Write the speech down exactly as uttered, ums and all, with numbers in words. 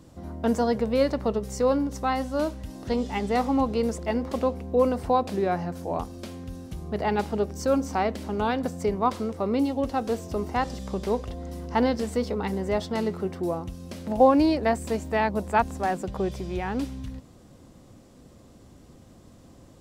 Unsere gewählte Produktionsweise bringt ein sehr homogenes Endprodukt ohne Vorblüher hervor. Mit einer Produktionszeit von neun bis zehn Wochen vom Mini-Router bis zum Fertigprodukt handelt es sich um eine sehr schnelle Kultur. Vroni lässt sich sehr gut satzweise kultivieren.